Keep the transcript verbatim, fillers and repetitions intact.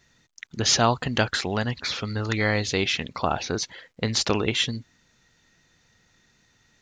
The cell conducts Linux familiarization classes, installation